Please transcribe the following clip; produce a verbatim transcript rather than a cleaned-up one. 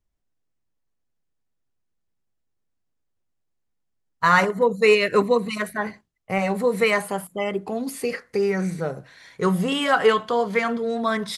Ah, eu vou ver, eu vou ver essa, é, eu vou ver essa série com certeza. Eu vi, eu tô vendo uma